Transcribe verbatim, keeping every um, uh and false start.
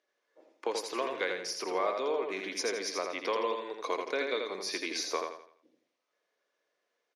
Post longa instruado li ricevis la titolon kortega konsilisto.